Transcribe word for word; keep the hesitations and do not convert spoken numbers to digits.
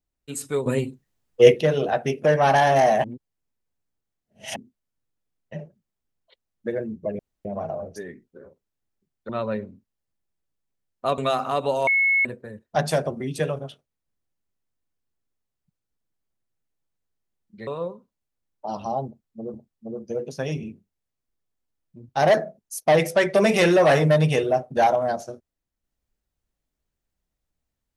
इस पे हो भाई। एक किल अतीक को ही मारा है। लेकिन बढ़िया मारा हुआ। देखते हो। हाँ भाई। अब अब और मेरे पे। अच्छा तो बी चलो फिर। तो हाँ हाँ, मतलब मतलब दे तो सही। अरे स्पाइक स्पाइक तुम ही खेल लो भाई, मैं नहीं खेल रहा, जा रहा हूँ यहाँ से।